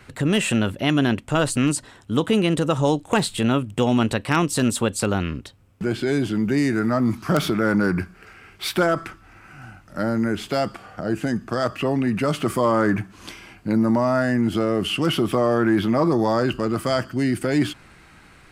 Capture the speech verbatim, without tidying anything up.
A commission of eminent persons looking into the whole question of dormant accounts in Switzerland. This is indeed an unprecedented step, and a step, I think, perhaps only justified in the minds of Swiss authorities and otherwise by the fact we face